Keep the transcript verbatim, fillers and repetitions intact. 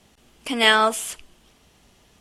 canals